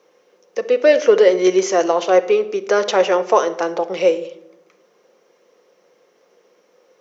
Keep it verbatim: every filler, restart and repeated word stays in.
The people included in the list are Law Shau Ping Peter Chia Cheong Fook and Tan Tong Hye